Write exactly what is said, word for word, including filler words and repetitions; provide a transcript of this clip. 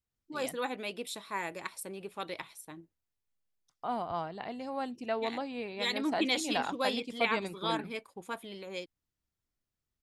كويس، يعني. الواحد ما يجيبش حاجة، احسن يجي فاضي احسن. اه اه، لا اللي هو انت لو يعني والله يعني يعني لو ممكن سألتيني اشيل لا شوية خليكي فاضية لعب من صغار كله. هيك خفاف للعيد.